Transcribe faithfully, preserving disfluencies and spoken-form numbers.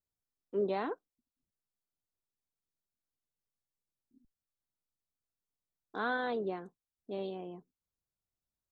¿Ya? Ah, ya. Ya, ya, ya.